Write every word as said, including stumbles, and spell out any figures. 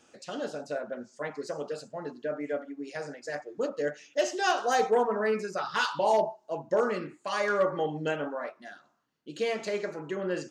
a ton of sense. I've been frankly somewhat disappointed the W W E hasn't exactly went there. It's not like Roman Reigns is a hot ball of burning fire of momentum right now. You can't take him from doing this